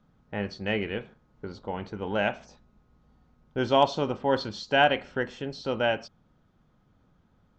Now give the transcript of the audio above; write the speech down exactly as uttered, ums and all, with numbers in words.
and it's negative because it's going to the left. There's also the force of static friction, so that's